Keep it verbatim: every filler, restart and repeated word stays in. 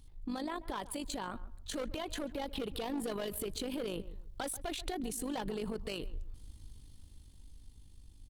मला काचेच्या छोट्या छोट्या खिडक्यांजवळचे चेहरे अस्पष्ट दिसू लागले होते.